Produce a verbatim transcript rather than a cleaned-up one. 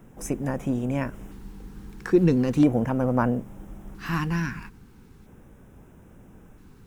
สิบนาทีเนี่ยคือหนึ่งนาทีผมทำไปประมาณห้าหน้า